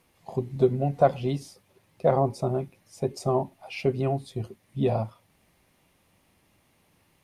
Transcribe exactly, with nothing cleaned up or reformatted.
Route de Montargis, quarante-cinq, sept cents à Chevillon-sur-Huyard